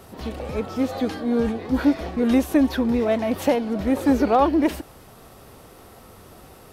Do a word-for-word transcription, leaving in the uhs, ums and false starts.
At least you, you, you listen to me when I tell you this is wrong. This